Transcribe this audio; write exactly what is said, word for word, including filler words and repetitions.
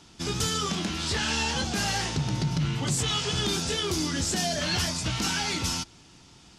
The moon shine bright with some blue dude who said he likes to fight.